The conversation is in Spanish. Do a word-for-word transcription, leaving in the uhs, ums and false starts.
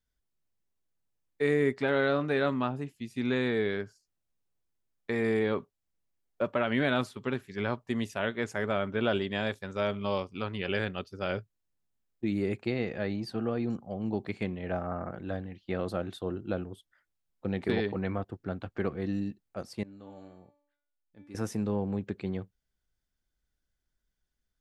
Eh, claro, era donde eran más difíciles. eh, para mí me eran súper difíciles optimizar exactamente la línea de defensa en los, los niveles de noche, ¿sabes? Y es que ahí solo hay un hongo que genera la energía, o sea, el sol, la luz, con el que vos Sí. pones más tus plantas, pero él haciendo, empieza siendo muy pequeño.